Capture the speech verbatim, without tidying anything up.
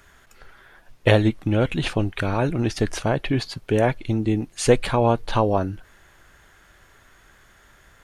Er liegt nördlich von Gaal und ist der zweithöchste Berg in den Seckauer Tauern.